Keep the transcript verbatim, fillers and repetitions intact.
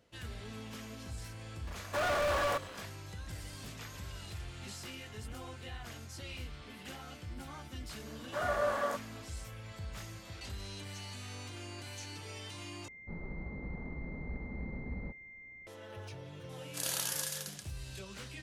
You see, there's no guarantee. We've got nothing to lose. Don't look at